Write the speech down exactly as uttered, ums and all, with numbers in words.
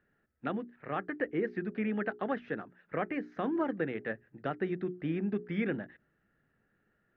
නමුත් රටට එය සිදු කිරීමට අවශ්‍ය නම් රටේ සංවර්ධනයට ගත යුතු තීන්දුව තීරණ